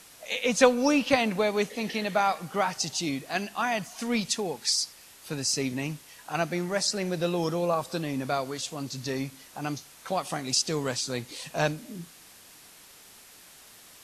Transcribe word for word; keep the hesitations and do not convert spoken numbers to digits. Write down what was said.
It's a weekend where we're thinking about gratitude. And I had three talks for this evening. And I've been wrestling with the Lord all afternoon about which one to do. And I'm quite frankly still wrestling. Um,